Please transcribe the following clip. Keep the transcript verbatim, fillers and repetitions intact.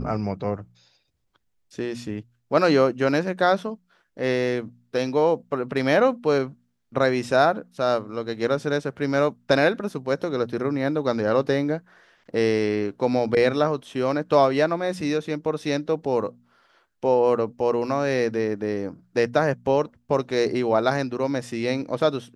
al motor. Sí, sí. Bueno, yo, yo en ese caso eh, tengo, pr- primero, pues revisar, o sea, lo que quiero hacer es, es primero tener el presupuesto que lo estoy reuniendo cuando ya lo tenga, eh, como ver las opciones. Todavía no me he decidido cien por ciento por, por, por uno de, de, de, de estas Sport, porque igual las Enduro me siguen, o sea, tú